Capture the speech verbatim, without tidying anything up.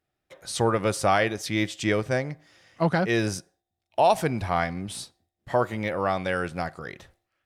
sort of a side C H G O thing. Okay. Is oftentimes parking it around there is not great.